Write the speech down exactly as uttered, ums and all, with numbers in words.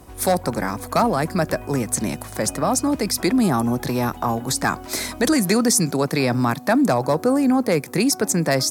Fotogrāfu kā laikmeta liecinieku festivāls notiks pirmajā un otrajā augustā. Bet līdz divdesmit otrajam martam Daugavpilī notiek trīspadsmitais